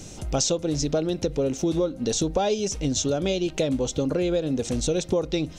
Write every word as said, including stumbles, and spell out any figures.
Pasó principalmente por el fútbol de su país, en Sudamérica, en Boston River, en Defensor Sporting